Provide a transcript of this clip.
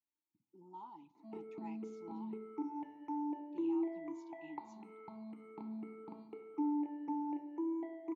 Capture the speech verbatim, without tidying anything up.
Life attracts life, the alchemist answered.